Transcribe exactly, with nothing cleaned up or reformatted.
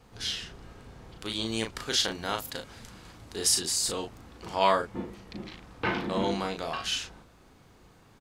push. But you need to push enough to... This is so hard. Oh my gosh.